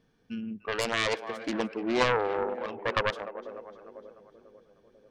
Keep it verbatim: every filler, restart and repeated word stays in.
un problema de este estilo en tu vida o nunca te ha pasado?